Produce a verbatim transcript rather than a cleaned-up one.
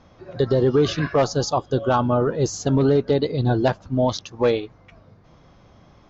The derivation process of the grammar is simulated in a leftmost way.